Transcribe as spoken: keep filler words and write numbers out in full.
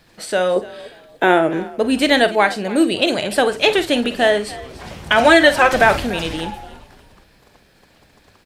So, um, but we did end up watching the movie anyway. And so it's interesting because I wanted to talk about Community.